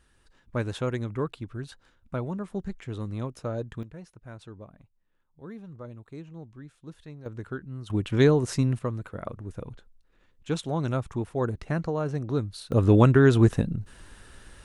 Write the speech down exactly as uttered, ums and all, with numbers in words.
by the shouting of doorkeepers, by wonderful pictures on the outside to entice the passer-by, or even by an occasional brief lifting of the curtains which veil the scene from the crowd without, just long enough to afford a tantalizing glimpse of the wonders within.